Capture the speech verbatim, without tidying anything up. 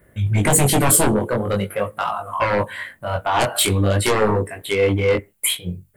每个星期都是我跟我的女朋友打，然后呃打久了就感觉也挺